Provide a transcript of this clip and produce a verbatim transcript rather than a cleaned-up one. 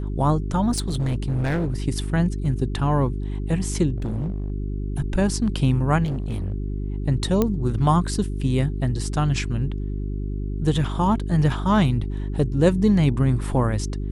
While Thomas was making merry with his friends in the tower of Ercildown, a person came running in, and told with marks of fear and astonishment that a hart and a hind had left the neighboring forest